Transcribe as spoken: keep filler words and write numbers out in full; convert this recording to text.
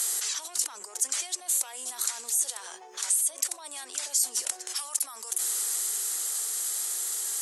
Հաղորդման գործընկերն է Ֆայի նախանուց սրահը, Հասցե Թումանյան երեսունյոթ։ Հաղորդման գործ